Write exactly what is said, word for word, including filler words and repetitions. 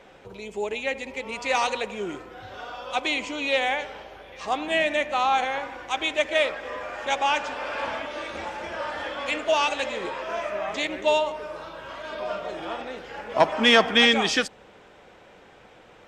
तकलीफ हो रही है, जिनके नीचे आग लगी हुई। अभी इशू ये है, हमने इन्हें कहा है, अभी देखे शहबाज, इनको आग लगी हुई है, जिनको अपनी अपनी निश्चित